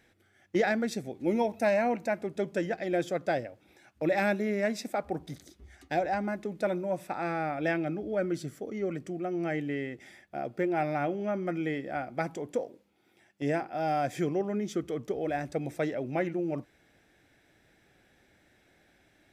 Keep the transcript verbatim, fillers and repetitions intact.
Ia ai mai se fo ngo tai au le tatou tau tai ai la so tai au. O le ale ai se fa por kiki. Ai o le ama tau tala noa fa le anga no ai mai se fo i o le tulanga i le penga launga ma le ba to to. Ia fiololo ni so to to o le ata mo fai au mai lungo